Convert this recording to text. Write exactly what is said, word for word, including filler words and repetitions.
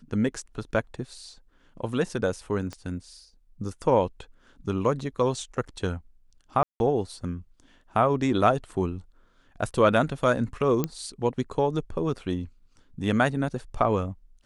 the mixed perspectives of Lycidas, for instance, the thought, the logical structure, how wholesome, how delightful, as to identify in prose what we call the poetry, the imaginative power,